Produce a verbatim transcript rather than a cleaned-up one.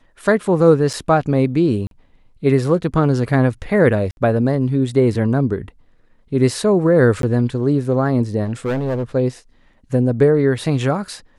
Frightful though this spot may be, it is looked upon as a kind of paradise by the men whose days are numbered. It is so rare for them to leave the lion's den for any other place than the barrier Saint Jacques